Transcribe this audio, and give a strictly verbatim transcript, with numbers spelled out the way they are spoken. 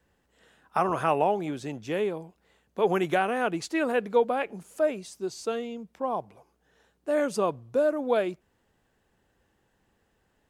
I don't know how long he was in jail, but when he got out, he still had to go back and face the same problem. There's a better way.